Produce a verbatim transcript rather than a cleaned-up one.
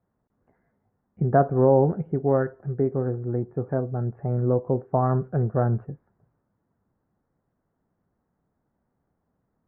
In that role, he worked vigorously to help maintain local farms and ranches.